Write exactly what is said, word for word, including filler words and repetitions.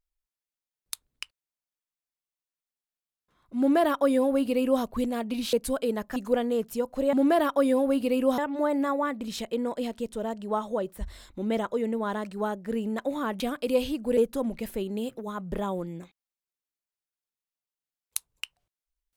Mumera uyu wigireirwo hakuhi na dirisha ito ina kiguranetio kuria mumera uyu wigireirwo mwena wa dirisha ino ihakitwo rangi wa white. Mumera uyu ni wa rangi wa green na uhanja iria higuritwo mukebe-ini wa brown.